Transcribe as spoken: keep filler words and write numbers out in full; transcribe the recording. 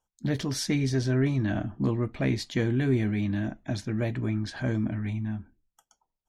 Little Caesars Arena will replace Joe Louis Arena as the Red Wings' home arena.